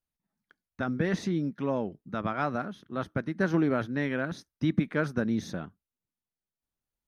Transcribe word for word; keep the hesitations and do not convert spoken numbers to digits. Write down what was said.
També s'hi inclou, de vegades, les petites olives negres típiques de Niça.